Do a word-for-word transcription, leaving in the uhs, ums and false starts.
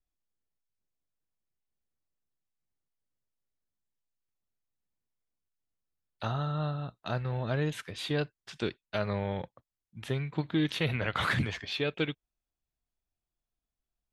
ああ、あの、あれですか、シア、ちょっと、あの、全国チェーンなのかわかんないですけど、シアトル